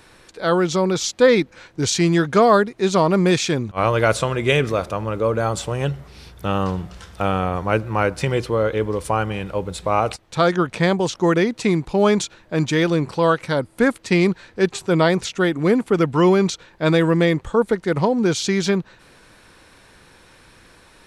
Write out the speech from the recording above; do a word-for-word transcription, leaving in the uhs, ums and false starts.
Arizona State, the senior guard is on a mission. I only got so many games left. I'm going to go down swinging. Um, uh, my, my teammates were able to find me in open spots. Tiger Campbell scored eighteen points and Jalen Clark had fifteen. It's the ninth straight win for the Bruins, and they remain perfect at home this season.